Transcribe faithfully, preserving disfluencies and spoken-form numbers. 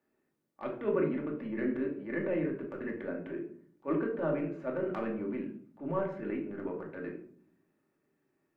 October இருபத்தி இரண்டு இரண்டாயிரத்து பதினெட்டு அன்று கொல்கத்தாவின் சதர்ன் அவென்யூவில் குமார் சிலை நிறுவப்பட்டது.